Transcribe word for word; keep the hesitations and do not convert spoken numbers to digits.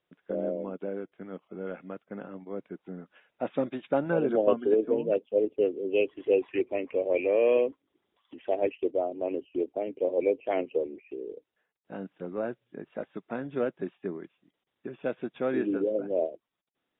مادرتون رو خدا رحمت کنه، امواتتون. اصلا پیشبند نداره فامیلتون؟ از سال هزار و سیصد و سی و پنج تا حالا بیست و هشت بهمن سی و پنج تا حالا چند سال میشه؟ چند سال؟ باید شصت و پنج باید داشته باشی یا شصت و چهار یا شصت و پنج؟